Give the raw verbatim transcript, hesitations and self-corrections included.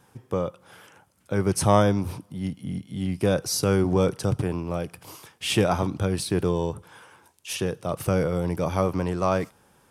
but over time you, you you get so worked up in like shit I haven't posted or shit that photo only got however many likes.